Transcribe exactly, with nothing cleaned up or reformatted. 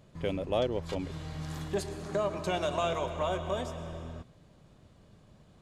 Turn that light off for me. Just go up and turn that light off, Brode, please.